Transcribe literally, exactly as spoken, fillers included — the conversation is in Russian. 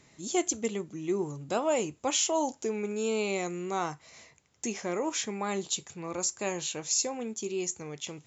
Я тебя люблю, давай, пошел ты мне на. Ты хороший мальчик, но расскажешь о всем интересном, о чем